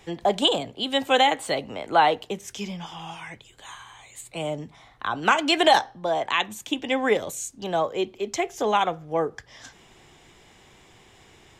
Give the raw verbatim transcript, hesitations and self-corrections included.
And again, even for that segment, like, it's getting hard, you guys. And I'm not giving up, but I'm just keeping it real. You know, it, it takes a lot of work